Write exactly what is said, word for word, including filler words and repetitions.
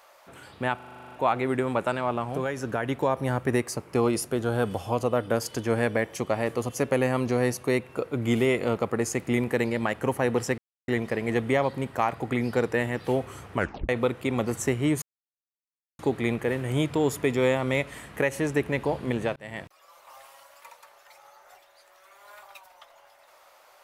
मैं आपको आगे वीडियो में बताने वाला हूँ। तो गाइस गाड़ी को आप यहाँ पे देख सकते हो, इस पे जो है बहुत ज़्यादा डस्ट जो है बैठ चुका है। तो सबसे पहले हम जो है इसको एक गीले कपड़े से क्लीन करेंगे, माइक्रोफाइबर से क्लीन करेंगे। जब भी आप अपनी कार को क्लीन करते हैं तो माइक्रोफाइबर की मदद से ही उसको क्लीन करें, नहीं तो उस पर जो है हमें क्रैशेस देखने को मिल जाते हैं।